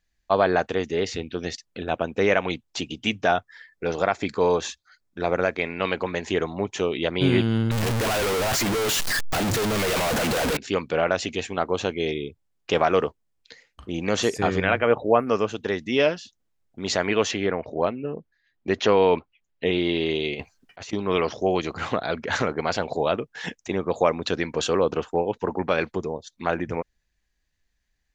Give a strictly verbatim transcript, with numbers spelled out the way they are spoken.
jugaba en la tres D S, entonces la pantalla era muy chiquitita, los gráficos, la verdad que no me convencieron mucho y a mí Mm, el tema de los gráficos antes no me llamaba tanto la atención, pero ahora sí que es una cosa que, que valoro. Y no sé, al final sí. acabé jugando dos o tres días, mis amigos siguieron jugando, de hecho, eh, ha sido uno de los juegos, yo creo, al que- a lo que más han jugado. He tenido que jugar mucho tiempo solo a otros juegos por culpa del puto maldito